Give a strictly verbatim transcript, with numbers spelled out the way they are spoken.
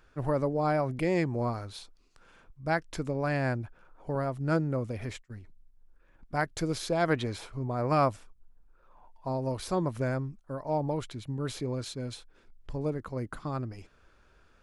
where the wild game was. Back to the land whereof none know the history. Back to the savages whom I love, although some of them are almost as merciless as political economy.